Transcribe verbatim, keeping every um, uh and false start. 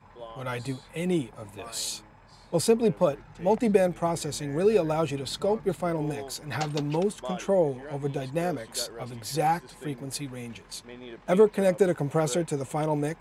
would I do any of this? Well, simply put, multi-band processing really allows you to scope your final mix and have the most control over dynamics of exact frequency ranges. Ever connected a compressor to the final mix